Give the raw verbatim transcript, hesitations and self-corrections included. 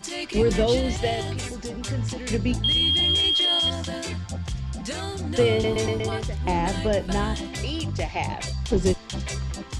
were those that people didn't consider to be to have, but not need to have positions.